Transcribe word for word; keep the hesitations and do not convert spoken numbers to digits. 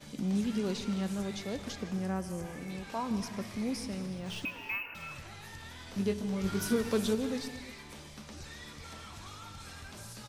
Не видела еще ни одного человека, чтобы ни разу не упал, не споткнулся, не ошибся. Где-то, может быть, свой поджелудочный.